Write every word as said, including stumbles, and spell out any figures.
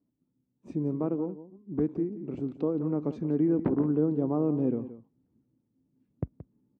Sin embargo, Beatty resultó en una ocasión herido por un león llamado Nero.